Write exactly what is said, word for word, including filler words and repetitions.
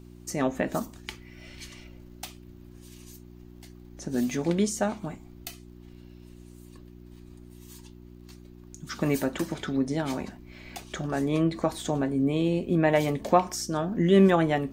C'est en fait. Hein. Ça doit être du rubis, ça, ouais. Je connais pas tout pour tout vous dire. Hein, ouais. Tourmaline, quartz tourmaliné, Himalayan quartz, non, Lemurian